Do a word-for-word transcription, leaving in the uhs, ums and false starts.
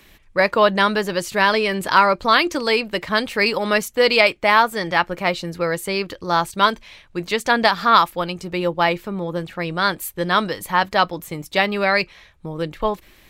Record numbers of Australians are applying to leave the country. Almost thirty-eight thousand applications were received last month, with just under half wanting to be away for more than three months. The numbers have doubled since January. More than twelve